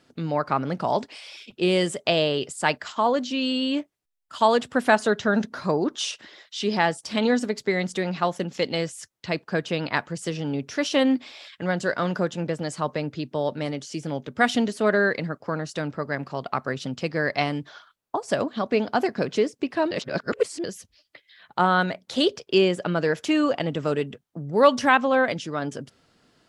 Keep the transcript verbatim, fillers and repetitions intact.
more commonly called, is a psychology college professor turned coach. She has ten years of experience doing health and fitness type coaching at Precision Nutrition and runs her own coaching business, helping people manage seasonal depression disorder in her cornerstone program called Operation Tigger, and also helping other coaches become coaches. Um, Kate is a mother of two and a devoted world traveler, and she runs